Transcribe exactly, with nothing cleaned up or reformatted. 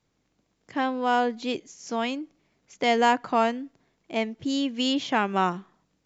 Kanwaljit Soin Stella Kon and P V Sharma